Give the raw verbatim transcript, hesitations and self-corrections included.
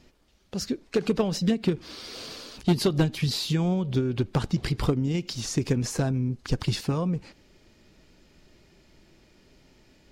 Parce que quelque part on sait bien que il y a une sorte d'intuition, de, de parti pris premier qui s'est comme ça, qui a pris forme.